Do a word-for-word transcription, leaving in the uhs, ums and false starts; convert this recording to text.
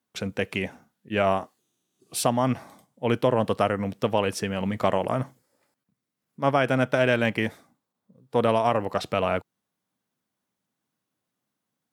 sen teki, ja saman oli Toronto tarjonnut, mutta valitsi mieluummin Carolina. Mä väitän, että edelleenkin todella arvokas pelaaja.